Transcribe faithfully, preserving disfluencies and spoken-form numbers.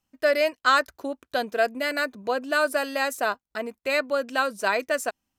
तरेन आत खूब तंत्रज्ञानांत बदलाव जाल्ले आसा आनी ते बदलाव जायत आसा